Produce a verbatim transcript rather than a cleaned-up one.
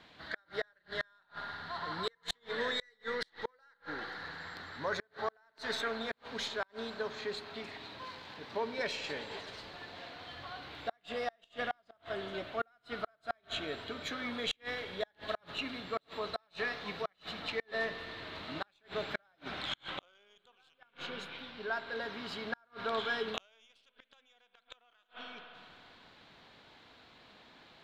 kawiarnia nie przyjmuje już Polaków. Może Polacy są niewpuszczani do wszystkich pomieszczeń. Także ja jeszcze raz apeluję, Polacy, wracajcie, tu czujmy się jak prawdziwi gospodarze i właściciele naszego kraju. Pozdrawiam wszystkich dla telewizji narodowej.